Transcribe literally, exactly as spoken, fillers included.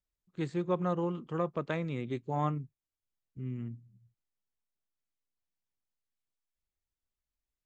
किसी को अपना रोल थोड़ा पता ही नहीं है कि कौन। हम्म।